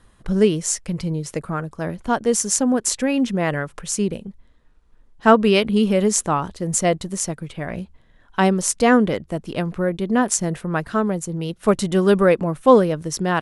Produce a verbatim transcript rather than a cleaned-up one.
Police, continues the chronicler, thought this a somewhat strange manner of proceeding. Howbeit he hid his thought, and said to the secretary, I am astounded that the emperor did not send for my comrades and me for to deliberate more fully of this matter.